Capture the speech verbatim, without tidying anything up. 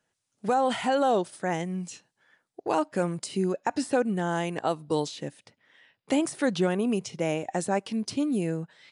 Well, hello, friend. Welcome to episode nine of Bullshift. Thanks for joining me today as I continue